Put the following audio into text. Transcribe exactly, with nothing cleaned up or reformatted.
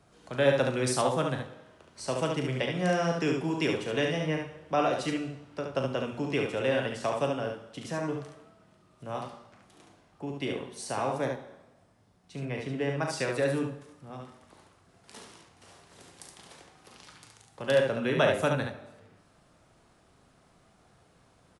Còn đây là tầm lưới sáu phân này. sáu phân thì mình đánh từ cu tiểu trở lên nhé anh em. Bao loại chim tầm tầm cu tiểu trở lên là đánh sáu phân là chính xác luôn. Đó. Cu tiểu, sáo vẹt, chim ngày chim đêm, mắt xéo dễ run. Đó. Còn đây là tấm lưới bảy phân này.